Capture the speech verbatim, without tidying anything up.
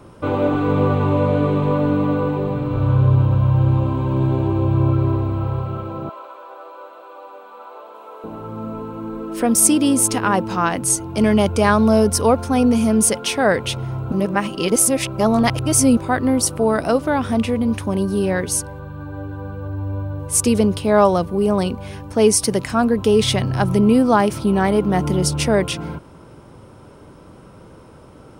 From C Ds to iPods, internet downloads, or playing the hymns at church, partners for over one hundred twenty years. Stephen Carroll of Wheeling plays to the congregation of the New Life United Methodist Church